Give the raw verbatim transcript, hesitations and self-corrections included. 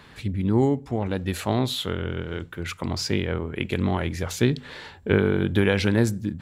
tribunaux pour la défense euh, que je commençais euh, également à exercer euh, de la jeunesse